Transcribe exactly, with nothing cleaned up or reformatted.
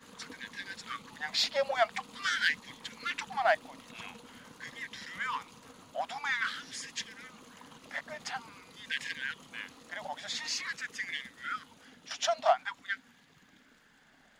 인터넷은 그냥 시계 모양 조그만 아이콘, 정말 조그만 아이콘이고 그걸 누르면 어둠의 하우스처럼 댓글창이 나타나요. 네. 그리고 거기서 실시간 채팅을 하는 거예요. 추천도 안 되고 그냥